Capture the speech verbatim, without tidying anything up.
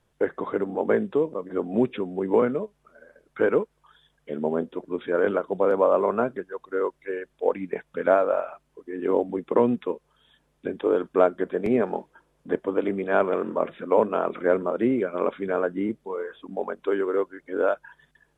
escoger un momento, ha habido muchos muy buenos, eh, pero el momento crucial es la Copa de Badalona, que yo creo que por inesperada, porque llegó muy pronto dentro del plan que teníamos, después de eliminar al Barcelona, al Real Madrid, ganar la final allí, pues un momento yo creo que queda